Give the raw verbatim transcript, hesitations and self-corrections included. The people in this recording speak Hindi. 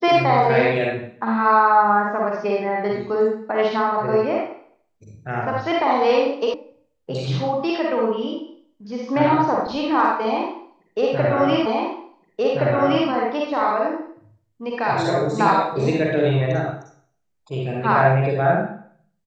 से पहले। मेरिडियन। हाँ समझ गई मैं, बिल्कुल परेशान मत होइए। हाँ। सबसे पहले एक एक छोटी कटोरी जिसमें हम हाँ। सब्जी खाते हैं, एक हाँ। कटोरी हाँ। में एक हाँ। कटोरी हाँ। भर के चावल निकाल अच्छा, लो उसी नाप के। उसी कटोरी में ना। ठीक है, हाँ निकालने के बाद।